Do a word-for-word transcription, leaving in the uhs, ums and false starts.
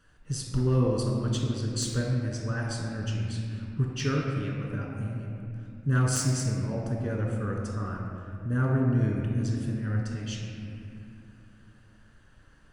His blows, on which he was expending his last energies, were jerky and without aim, now ceasing altogether for a time, now renewed as if in irritation.